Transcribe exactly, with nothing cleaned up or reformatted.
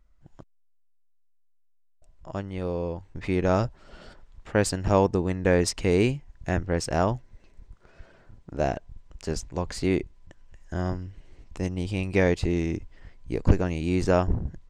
on your computer, press and hold the Windows key and press L. That just locks you. Um, then you can go to, you click on your user